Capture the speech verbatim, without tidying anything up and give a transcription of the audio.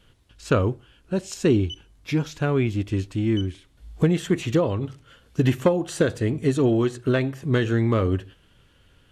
So let's see just how easy it is to use. When you switch it on, the default setting is always length measuring mode.